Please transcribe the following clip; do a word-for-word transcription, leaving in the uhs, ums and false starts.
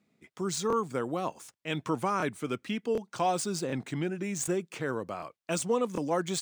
preserve their wealth, and provide for the people, causes, and communities they care about. As one of the largest